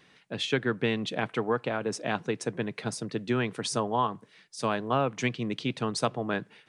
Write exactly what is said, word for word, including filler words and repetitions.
a sugar binge after workout as athletes have been accustomed to doing for so long. So I love drinking the ketone supplement